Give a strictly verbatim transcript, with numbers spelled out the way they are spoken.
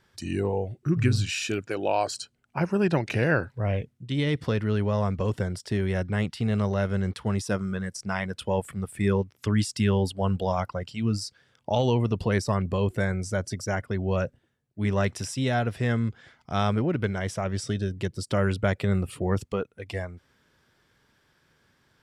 deal. Who gives mm-hmm. a shit if they lost? I really don't care. Right. D A played really well on both ends, too. He had nineteen and eleven in twenty-seven minutes, nine to twelve from the field, three steals, one block. Like, he was all over the place on both ends. That's exactly what we like to see out of him. Um, it would have been nice, obviously, to get the starters back in in the fourth, but again,